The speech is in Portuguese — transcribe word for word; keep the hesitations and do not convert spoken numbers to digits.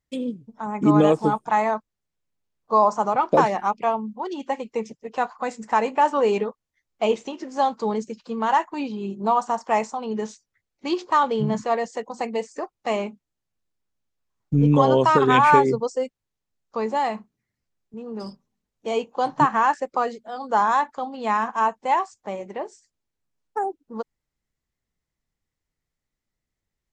E Agora, nossa, uma praia, gosto, adoro uma praia. A praia bonita que tem, que é conhecido Caribe brasileiro, é Extinto dos Antunes, que fica em Maracuji. Nossa, as praias são lindas, cristalinas, você olha, você consegue ver seu pé. E quando tá nossa, gente, raso, aí. você. Pois é, lindo. E aí, quando tá raso, você pode andar, caminhar até as pedras.